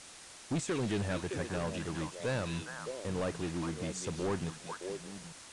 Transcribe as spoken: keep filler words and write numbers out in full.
We certainly didn't have the technology to reach them, and likely we would be subordinate